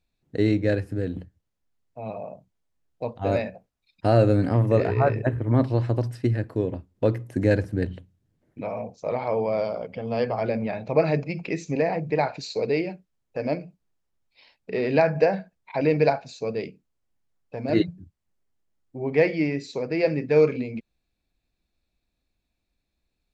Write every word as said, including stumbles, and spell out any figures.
اي جاريث بيل. آه. طب ه- تمام. هذا من افضل هذه إيه. اخر مرة حضرت فيها كورة وقت جاريث بيل. لا بصراحة هو كان لعيب عالمي يعني. طب أنا هديك اسم لاعب بيلعب في السعودية. تمام. إيه، اللاعب ده حاليا بيلعب في السعودية. اي. تمام. وجاي السعودية من الدوري الإنجليزي.